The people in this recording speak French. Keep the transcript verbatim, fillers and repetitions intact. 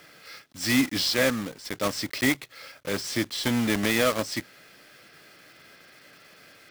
dit « J'aime cette encyclique, euh, c'est une des meilleures encycliques ».